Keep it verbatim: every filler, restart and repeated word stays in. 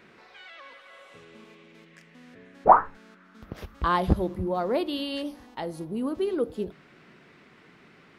I hope you are ready, as we will be looking